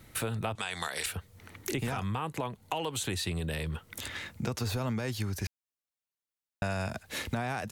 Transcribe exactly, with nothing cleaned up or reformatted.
Laat mij maar even. Ik ja. ga een maand lang alle beslissingen nemen. Dat is wel een beetje hoe het is. Uh, nou ja, het